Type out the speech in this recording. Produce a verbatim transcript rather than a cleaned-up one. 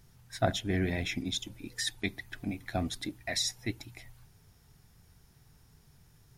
Such variation is to be expected when it comes to aesthetic.